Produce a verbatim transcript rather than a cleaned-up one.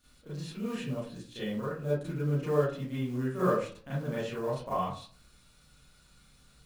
A dissolution of this chamber led to the majority being reversed and the measure was passed.